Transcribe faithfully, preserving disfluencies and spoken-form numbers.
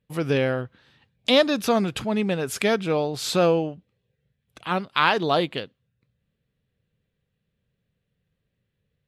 over there, and it's on a twenty minute schedule. So I'm, I like it.